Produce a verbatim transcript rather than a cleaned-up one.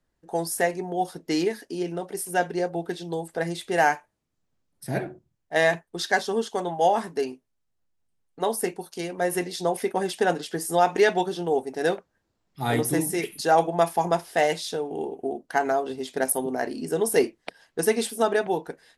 Consegue morder e ele não precisa abrir a boca de novo para respirar. Sério? É, os cachorros quando mordem, não sei por quê, mas eles não ficam respirando, eles precisam abrir a boca de novo, entendeu? Eu não Aí sei tu. se de alguma forma fecha o, o canal de respiração do nariz, eu não sei. Eu sei que eles precisam abrir a boca.